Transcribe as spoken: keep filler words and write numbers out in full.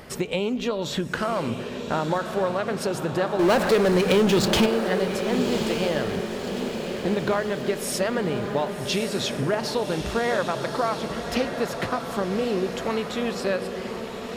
It's the angels who come. Uh, Mark four eleven says the devil left him and the angels came and attended to him. In the Garden of Gethsemane, while Jesus wrestled in prayer about the cross, take this cup from me, Luke twenty-two says,